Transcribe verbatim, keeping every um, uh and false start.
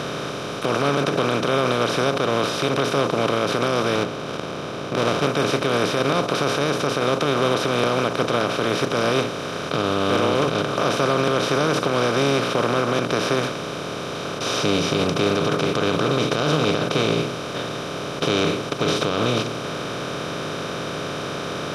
formalmente cuando entré a la universidad, pero siempre he estado como relacionado de, de la gente en sí que me decía, no, pues hace esto, hace el otro, y luego sí me llevaba una que otra feriecita de ahí. Uh, pero hasta la universidad es como de ahí formalmente, sí. Sí, sí, entiendo, porque por ejemplo en mi caso, mira que, que pues toda mi